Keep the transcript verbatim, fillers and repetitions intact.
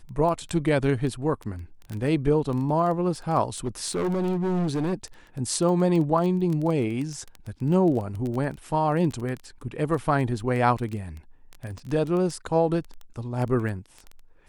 brought together his workmen, and they built a marvelous house with so many rooms in it, and so many winding ways, that no one who went far into it could ever find his way out again. And Daedalus called it the Labyrinth.